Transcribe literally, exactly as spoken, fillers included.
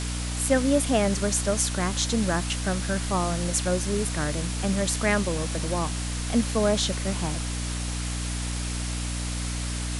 Sylvia's hands were still scratched and roughed from her fall in Miss Rosalie's garden and her scramble over the wall, and Flora shook her head.